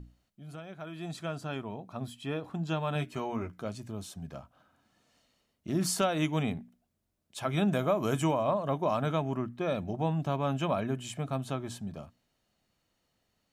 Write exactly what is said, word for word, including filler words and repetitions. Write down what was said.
윤상의 가려진 시간 사이로 강수지의 혼자만의 겨울까지 들었습니다. 일사이구 님, 자기는 내가 왜 좋아? 라고 아내가 물을 때 모범 답안 좀 알려주시면 감사하겠습니다.